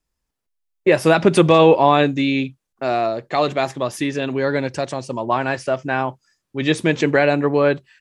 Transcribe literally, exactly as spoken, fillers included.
Yeah, so that puts a bow on the uh, college basketball season. We are going to touch on some Illini stuff now. We just mentioned Brad Underwood.